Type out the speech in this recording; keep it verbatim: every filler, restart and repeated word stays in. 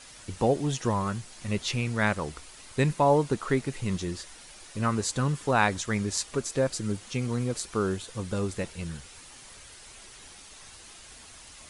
A bolt was drawn, and a chain rattled. Then followed the creak of hinges, and on the stone flags rang the footsteps and the jingling of spurs of those that enter.